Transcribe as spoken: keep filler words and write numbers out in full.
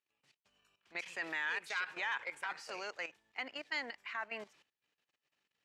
mix and match. Exactly. Yeah, exactly. Absolutely. And even having